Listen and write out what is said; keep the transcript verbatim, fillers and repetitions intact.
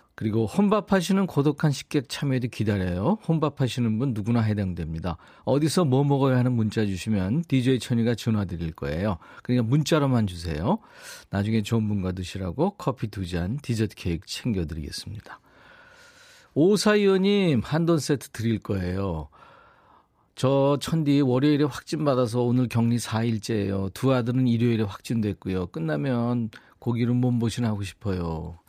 그리고 혼밥하시는 고독한 식객 참여도 기다려요. 혼밥하시는 분 누구나 해당됩니다. 어디서 뭐 먹어야 하는 문자 주시면 디제이 천이가 전화 드릴 거예요. 그러니까 문자로만 주세요. 나중에 좋은 분과 드시라고 커피 두 잔, 디저트 케이크 챙겨드리겠습니다. 오사이오님 한돈 세트 드릴 거예요. 저 천디 월요일에 확진받아서 오늘 격리 사 일째예요. 두 아들은 일요일에 확진됐고요. 끝나면 고기를 몸보신 하고 싶어요.